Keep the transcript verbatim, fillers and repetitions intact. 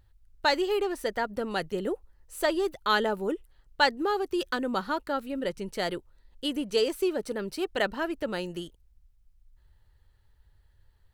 పదిహేడవ శతాబ్దం మధ్యలో సయ్యద్ ఆలాఓల్ పద్మావతి అను మహాకావ్యం రచించారు, ఇది జయసి వచనంచే ప్రభావితమైంది.